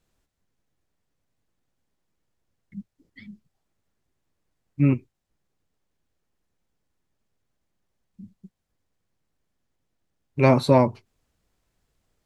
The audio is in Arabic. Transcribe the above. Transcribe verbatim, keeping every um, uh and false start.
مم. لا صعب.